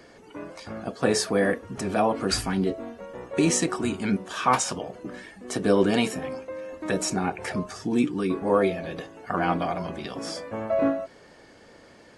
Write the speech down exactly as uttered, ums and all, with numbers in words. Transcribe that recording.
a place where developers find it basically impossible to build anything that's not completely oriented around automobiles.